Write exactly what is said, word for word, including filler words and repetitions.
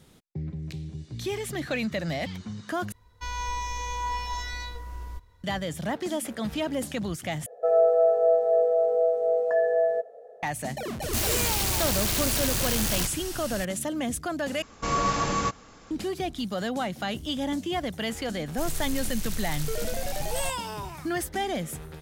¿Quieres mejor internet? Cox. Datos rápidas y confiables que buscas. Casa. Todo por solo cuarenta y cinco dólares al mes cuando agregas. Incluye equipo de Wi-Fi y garantía de precio de dos años en tu plan. No esperes.